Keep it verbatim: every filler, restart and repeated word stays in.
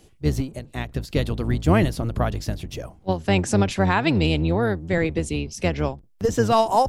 busy and active schedule to rejoin us on the Project Censored Show. Well, thanks so much for having me in your very busy schedule. This is all, all